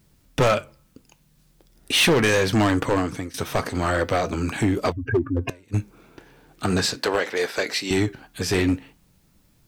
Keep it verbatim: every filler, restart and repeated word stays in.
But surely there's more important things to fucking worry about than who other people are dating, unless it directly affects you, as in